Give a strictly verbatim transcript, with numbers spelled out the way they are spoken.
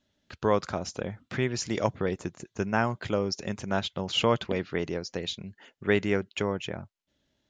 broadcaster previously operated the now-closed international shortwave radio station Radio Georgia.